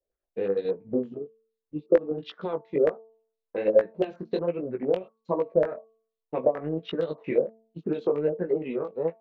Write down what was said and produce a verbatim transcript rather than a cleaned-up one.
Eee, buzlu. Buzdolabından çıkartıyor, eee, plastikten arındırıyor, salata tabağının içine atıyor. Bir süre sonra zaten eriyor ve